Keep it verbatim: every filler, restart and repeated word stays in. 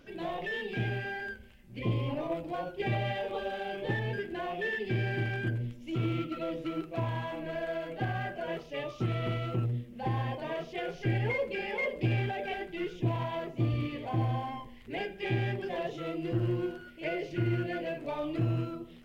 Marie, din och droitière, de Marie, si tu veux une femme, va la chercher, va la chercher, au gué, au gué, laquelle tu choisiras. Mettez-vous à genoux et jurez devant nous